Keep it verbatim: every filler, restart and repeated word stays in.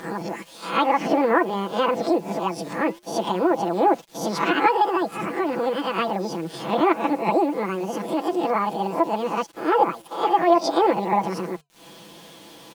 היה גדול חשוב לנו מאוד, והיה גם תוקים, זה סוגיה של זיכרון, של קיימות, של לאומיות, של משפחה, הכל זה בית, הכל אנחנו אומרים, זה הבית הלאומי שלנו. וגם אנחנו דברים, כלומר, זה שאנחנו צריכים לצאת מכדור הארץ כדי לנסות ולהבין מחדש, מה זה בית? איך זה יכול להיות שאין לנו מגבלות למה שאנחנו